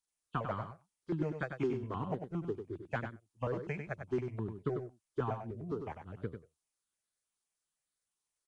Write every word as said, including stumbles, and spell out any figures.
Sau đó, Kiyotaki mở một thư viện truyện tranh với phí thành viên mười xu cho những người bạn ở trường.